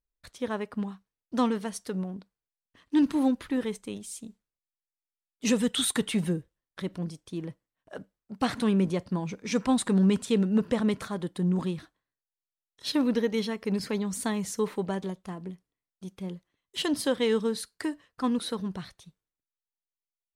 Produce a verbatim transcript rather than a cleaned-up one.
partir avec moi dans le vaste monde. Nous ne pouvons plus rester ici. »« Je veux tout ce que tu veux, » répondit-il. Euh, « Partons immédiatement. Je, je pense que mon métier me, me permettra de te nourrir. »« Je voudrais déjà que nous soyons sains et saufs au bas de la table, » dit-elle. « Je ne serai heureuse que quand nous serons partis. »